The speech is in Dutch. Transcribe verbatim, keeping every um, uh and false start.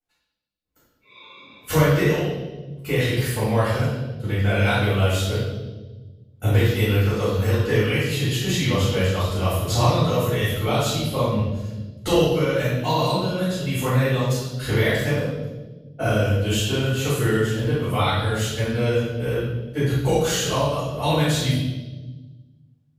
Voor een deel kreeg ik vanmorgen, toen ik naar de radio luisterde, een beetje de indruk dat dat een heel theoretische discussie was geweest achteraf. Want ze hadden het over de evacuatie van tolken en alle andere mensen die voor Nederland gewerkt hebben. Uh, dus de chauffeurs en de bewakers en de, de, de, de koks, alle, alle mensen die